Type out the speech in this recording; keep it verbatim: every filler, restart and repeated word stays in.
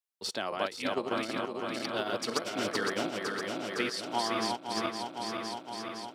Stout by Eagle Point. Uh, it's a Russian Imperial based on